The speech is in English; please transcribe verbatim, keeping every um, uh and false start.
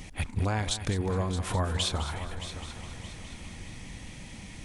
At last they were on the far side.